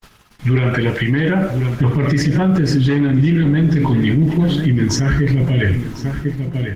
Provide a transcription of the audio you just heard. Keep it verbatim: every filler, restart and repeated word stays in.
Durante la primera, los participantes llenan libremente con dibujos y mensajes la pared. Mensajes la pared.